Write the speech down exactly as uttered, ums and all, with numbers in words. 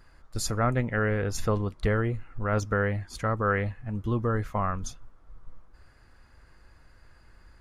The surrounding area is filled with dairy, raspberry, strawberry and blueberry farms.